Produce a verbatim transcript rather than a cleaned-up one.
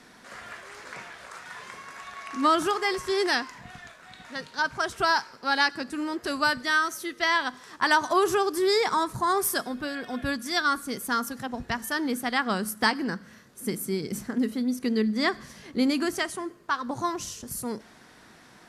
Bonjour Delphine. Rapproche-toi, voilà, que tout le monde te voit bien, super. Alors aujourd'hui, en France, on peut, on peut le dire, hein, c'est un secret pour personne, les salaires euh, stagnent. C'est un euphémisme que de le dire. Les négociations par branche sont